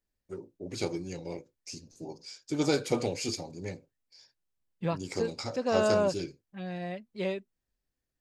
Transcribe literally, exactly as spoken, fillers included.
我不晓得你有没有听过，这个在传统市场里面，你可能看这个呃也